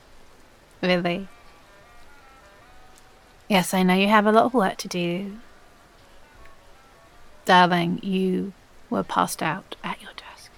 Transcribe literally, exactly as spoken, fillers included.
Really? Yes, I know you have a lot of work to do. Darling, you were passed out at your desk.